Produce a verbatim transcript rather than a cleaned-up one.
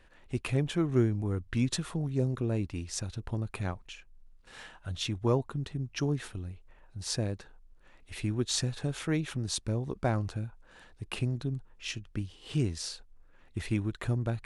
he came to a room where a beautiful young lady sat upon a couch, and she welcomed him joyfully and said, if he would set her free from the spell that bound her, the kingdom should be his if he would come back